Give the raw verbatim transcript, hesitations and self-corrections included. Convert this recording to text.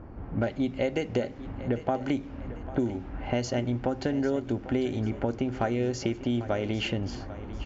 but it added that the public, too, has an important role to play in reporting fire safety violations.